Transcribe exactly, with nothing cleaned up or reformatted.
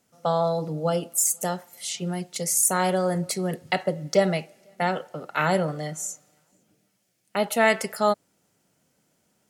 bald white stuff, she might just sidle into an epidemic bout of idleness. I tried to call